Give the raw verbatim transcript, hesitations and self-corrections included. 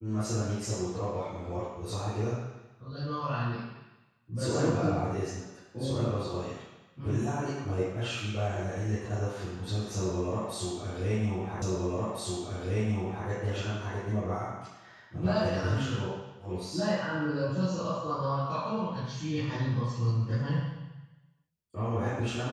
مثلًا يكسب ويتربّح من الحوار ده صح كده؟ الله ينوّر عليك. بس سؤال بقى بعد إذنك، سؤال قُل. بقى صغير، إمم. بالله عليك ما يبقاش في بقى لا قِلّة أدب في المسلسل ولا رقص وأغاني وح ولا رقص وأغاني والحاجات دي عشان أنا الحاجات دي ما باع ما لأ يا باعتمدهاش عم، خالص. لأ يا عم، ده مسلسل أصلًا هو تعتبر ما كانش فيه حريم أصلًا، أنت فاهم؟ آه، ما باحبش أنا